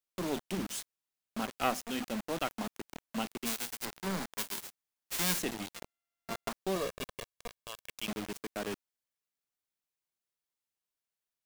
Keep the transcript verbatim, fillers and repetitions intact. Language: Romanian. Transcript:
produs. A, să nu uităm product marketing, marketing și un serviciu. Acolo e marketingul despre care